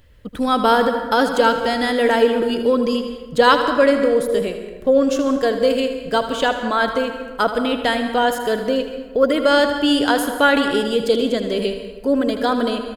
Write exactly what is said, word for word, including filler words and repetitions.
उत्थुआं बाद अस जागतै नै लड़ाई लड़ूई होंदी जागत बड़े दोस्त हे फोन शोन करदे हे गपशप मारदे अपने टाइम पास करदे ओह्दे बाद भी अस प्हाड़ी एरिये चली जंदे हे घूमने घामने